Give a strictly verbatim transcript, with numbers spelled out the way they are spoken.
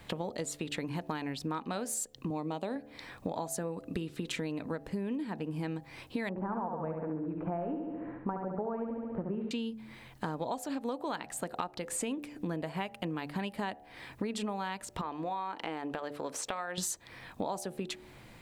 festival is featuring headliners Matmos, More Mother. We'll also be featuring Rapoon, having him here in town all the way from the U K. Michael Boyd, Tavishi. Uh, we'll also have local acts like Optic Sync, Linda Heck and Mike Honeycutt. Regional acts, Palm Moi and Belly Full of Stars. We'll also feature